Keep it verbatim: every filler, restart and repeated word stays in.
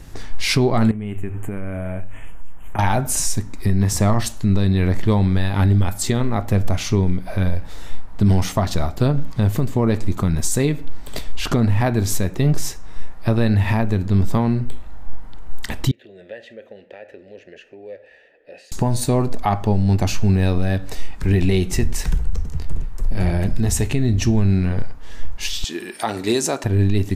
show animated uh, ads, nëse është ndonjë reklam me animacion, atëherë ta shohim uh, të më shfaqet atë. Në fund fare klikon në save, shkon header settings, edhe në header do të thonë titullin e vend që me kontaktet mund të më shkruaj sponsored apo mund ta shkruani edhe related. Uh, nëse keni gjuhën angleze, atë related